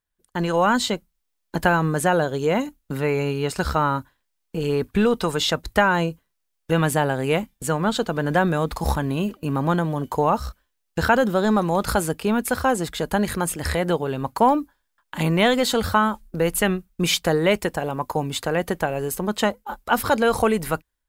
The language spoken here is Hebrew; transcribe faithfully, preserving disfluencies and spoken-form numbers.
אני רואה שאתה מזל אריה, ויש לך אה, פלוטו ושבתאי ומזל אריה. זה אומר שאתה בן אדם מאוד כוחני, עם המון המון כוח, ואחד הדברים המאוד חזקים אצלך, זה שכשאתה נכנס לחדר או למקום, האנרגיה שלך בעצם משתלטת על המקום, משתלטת על זה. זאת אומרת שאף אחד לא יכול להתווכח.